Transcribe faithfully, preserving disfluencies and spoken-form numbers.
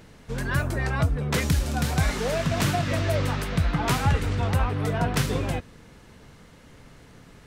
आराम से आराम से